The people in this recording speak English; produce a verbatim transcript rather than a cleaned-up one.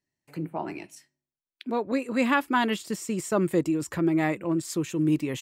controlling it. Well, we, we have managed to see some videos coming out on social media